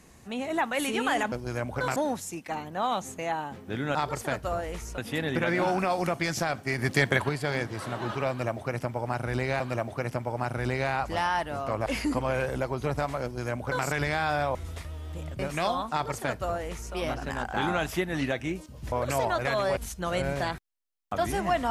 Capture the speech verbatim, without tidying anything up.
Es la, el ¿Sí? idioma de la, de la mujer no, música, ¿no? O sea, del uno, ah, perfecto. Todo eso. Pero digo, uno, uno piensa, tiene, tiene prejuicio que es una cultura donde la mujer está un poco más relegada, donde la mujer está un poco más relegada. Claro. Bueno, la, como la cultura está de la mujer más relegada. O, eso, ¿no? Ah, perfecto. Todo eso. Bien, del uno al cien el iraquí. Oh, no, no, era noventa. Eh. Entonces, bueno.